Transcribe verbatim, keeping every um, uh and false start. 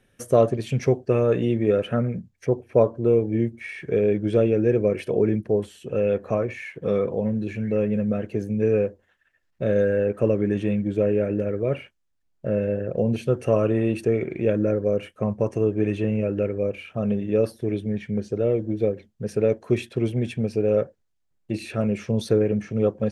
tatil için çok daha iyi bir yer. Hem çok farklı, büyük, e, güzel yerleri var. İşte Olimpos, e, Kaş. E, onun dışında yine merkezinde de e, kalabileceğin güzel yerler var. E, Onun dışında tarihi işte yerler var. Kamp atılabileceğin yerler var. Hani yaz turizmi için mesela güzel. Mesela kış turizmi için mesela hiç hani şunu severim, şunu yapmayı